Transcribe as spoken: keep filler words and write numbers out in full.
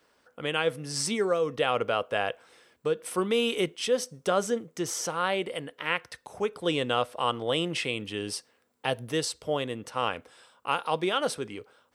I mean, I have zero doubt about that. But for me, it just doesn't decide and act quickly enough on lane changes at this point in time. I- I'll be honest with you.